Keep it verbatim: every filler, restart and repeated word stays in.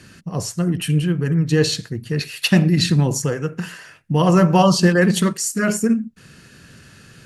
Aslında üçüncü benim C şıkkı. Keşke kendi işim olsaydı. Bazen bazı şeyleri çok istersin.